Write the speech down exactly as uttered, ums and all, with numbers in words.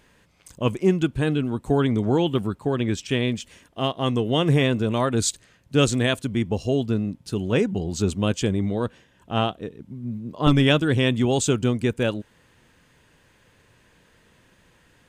of independent recording. The world of recording has changed. Uh, on the one hand, an artist doesn't have to be beholden to labels as much anymore. Uh, on the other hand, you also don't get that